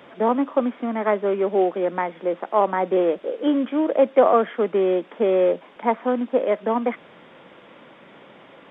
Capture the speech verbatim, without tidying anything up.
اقدام کمیسیون قضایی حقوقی مجلس آمده اینجور ادعا شده که کسانی که اقدام به